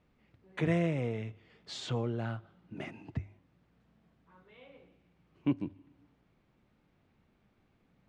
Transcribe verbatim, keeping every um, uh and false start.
Cree solamente. Amén.